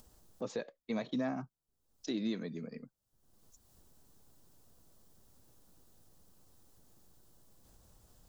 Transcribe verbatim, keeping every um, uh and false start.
O sea, imagina. Sí, dime, dime, dime.